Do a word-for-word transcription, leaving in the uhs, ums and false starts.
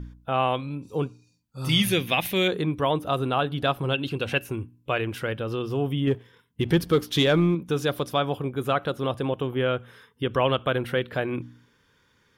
Ähm, und oh. diese Waffe in Browns Arsenal, die darf man halt nicht unterschätzen bei dem Trade. Also so wie wie Pittsburghs G M das ja vor zwei Wochen gesagt hat, so nach dem Motto, wir hier Brown hat bei dem Trade keinen